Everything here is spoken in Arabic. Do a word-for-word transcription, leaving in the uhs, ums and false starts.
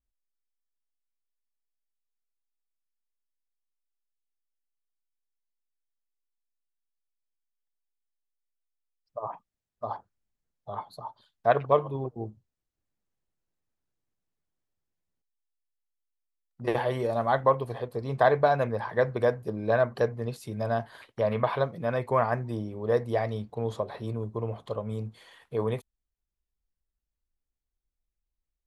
صح صح صح صح. عارف برضو، دي حقيقة أنا معاك برضو في الحتة دي. أنت عارف بقى، أنا من الحاجات بجد اللي أنا بجد نفسي إن أنا يعني بحلم إن أنا يكون عندي ولاد يعني يكونوا صالحين ويكونوا محترمين. ونفسي